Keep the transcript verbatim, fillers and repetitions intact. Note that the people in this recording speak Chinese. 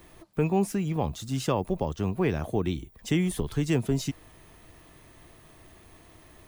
本公司以往之绩效不保证未来获利，且与所推荐分析